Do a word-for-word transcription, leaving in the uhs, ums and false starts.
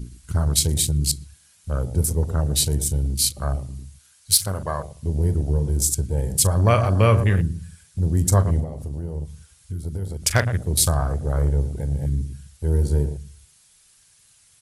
conversations, uh, difficult conversations, um, just kind of about the way the world is today. And so I love I love hearing, you know, we talking about the real. There's a, there's a technical side, right, of, and and there is a